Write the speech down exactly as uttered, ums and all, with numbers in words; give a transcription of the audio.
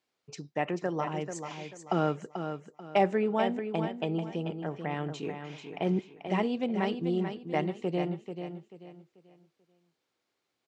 to better the lives of of everyone and anything around you. And that even might mean benefiting